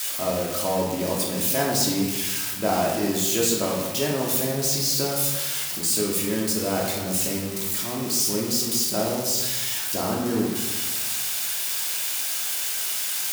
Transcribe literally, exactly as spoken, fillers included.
uh, called The Ultimate Fantasy that is just about general fantasy stuff. And so if you're into that kind of thing, come sling some spells, don your